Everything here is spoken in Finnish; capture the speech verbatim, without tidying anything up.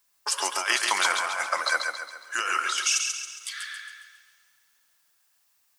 Istumisen rakentamisen hyödyllisyys.